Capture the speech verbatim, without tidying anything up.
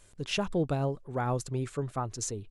The chapel bell roused me from fantasy.